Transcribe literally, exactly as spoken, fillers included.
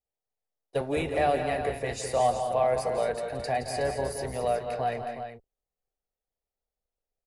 The Weird Al Yankovic sauce virus alert contains several similar claims.